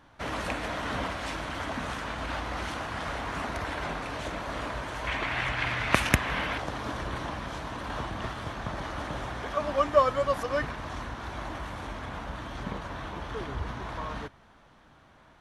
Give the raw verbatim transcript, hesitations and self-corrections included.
Immer runter und wieder zurück.